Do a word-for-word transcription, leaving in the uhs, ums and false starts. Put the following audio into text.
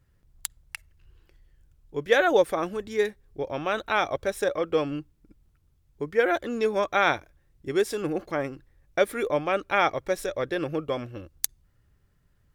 Obiara wɔ fa ahodie wɔ ɔman a ɔpɛ sɛ ɔdɔm. Obiara nni hɔ a yebesi no ho kwan afiri ɔman a ɔpɛ sɛ ɔde ne ho dɔm ho.